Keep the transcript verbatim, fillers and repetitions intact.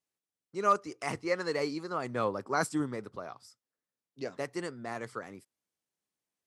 you know, at the at the end of the day, even though I know, like last year we made the playoffs, yeah, that didn't matter for anything.